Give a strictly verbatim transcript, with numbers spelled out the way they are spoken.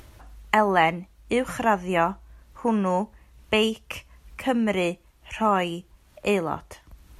Elen, uwchraddio, hwnnw, beic, Cymru, rhoi, aelod.